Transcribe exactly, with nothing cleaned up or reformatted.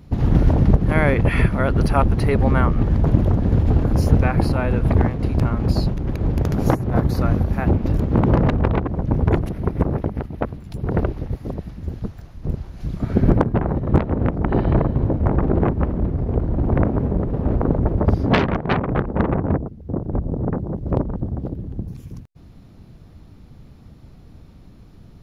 Alright, we're at the top of Table Mountain. That's the backside of Grand Tetons. That's the backside of Patent.